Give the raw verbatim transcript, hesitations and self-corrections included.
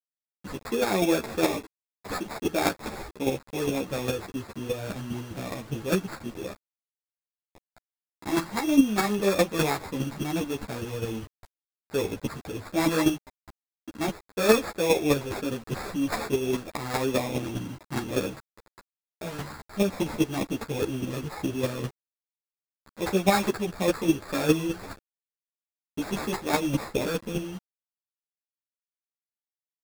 the two-hour website, sixty bucks or forty-eight dollars is the uh, number of the yoga studio. And I've had a number of reactions, none of which I really thought were particularly flattering. My first thought was a sort of dismissive, eye-rolling kind of, uh, person should not be taught in the yoga studio. Also, why is it called cultural exposure? Is this just writing a therapy?